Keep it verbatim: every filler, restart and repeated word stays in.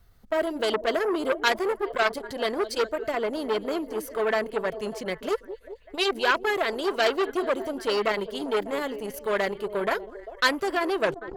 పరం వెలుపల మీరు అదనపు ప్రాజెక్టులను చేపట్టాలని నిర్ణయం తీసుకోవడానికి వర్తించినట్లే, మీ వ్యాపారాన్ని వైవిధ్యభరితం చేయడానికి నిర్ణయాలు తీసుకోవడానికి కూడా అంతగానే వర్తిస్తుంది.